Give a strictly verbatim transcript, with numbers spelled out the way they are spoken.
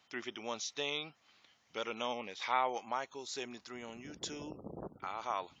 three fifty-one Sting, better known as Howard Michael seventy-three on YouTube. I'll holler.